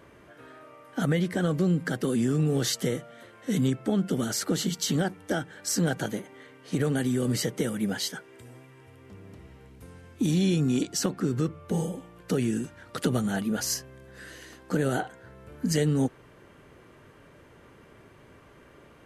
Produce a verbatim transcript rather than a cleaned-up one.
アメリカの文化と融合して日本とは少し違った姿で広がりを見せておりました。意義即仏法という言葉があります。これは前後